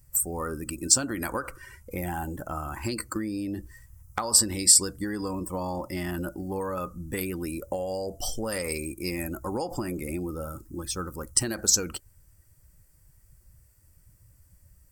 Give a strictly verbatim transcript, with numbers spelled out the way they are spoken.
for the Geek and Sundry Network, and uh, Hank Green, Allison Hayslip, Yuri Lowenthal, and Laura Bailey all play in a role-playing game with a like sort of like ten episode